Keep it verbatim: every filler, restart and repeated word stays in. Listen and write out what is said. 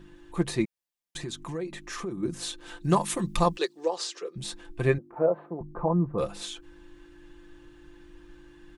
critiqued his great truths, not from public rostrums, but in personal converse.